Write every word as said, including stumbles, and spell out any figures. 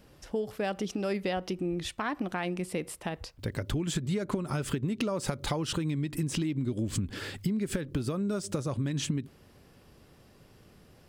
hochwertig neuwertigen Spaten reingesetzt hat. Der katholische Diakon Alfred Niklaus hat Tauschringe mit ins Leben gerufen. Ihm gefällt besonders, dass auch Menschen mit